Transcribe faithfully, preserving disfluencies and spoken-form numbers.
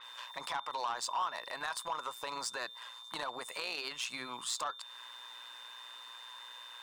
and capitalize on it. And that's one of the things that, you know, with age, you start